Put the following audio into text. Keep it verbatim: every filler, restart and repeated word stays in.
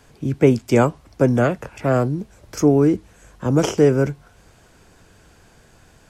i beidio bynnag rhan trwy am y llyfr